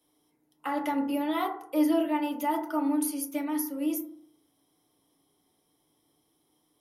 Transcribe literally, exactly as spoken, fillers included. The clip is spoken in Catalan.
El campionat és organitzat com un sistema suís de campionats.